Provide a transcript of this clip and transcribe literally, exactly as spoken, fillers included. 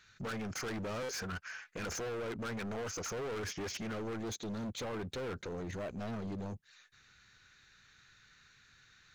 bringing three bucks and a, and a four-weight bringing north of four. It's just, you know, we're just in uncharted territories right now, you know.